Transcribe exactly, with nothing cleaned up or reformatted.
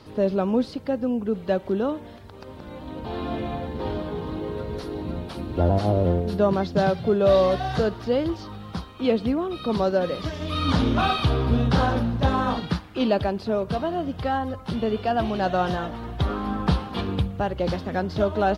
Aquesta és la música d'un grup de color d'homes de color tots ells i es diuen Commodores. I la cançó que va dedicar, dedicada a una dona, perquè aquesta cançó, clar,